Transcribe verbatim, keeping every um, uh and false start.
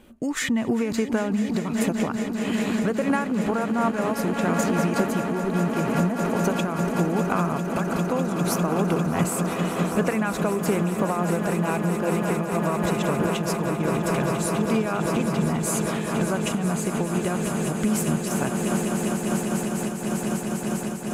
Už neuvěřitelných dvacet let. Veterinární poradna byla součástí zvířecí průvodníky hned od začátku a tak to zůstalo dodnes. Veterinářka Lucie Míchová z veterinární kliniky Vltava přišla do Českobudějovického studia i dnes. Začneme si povídat o písničce.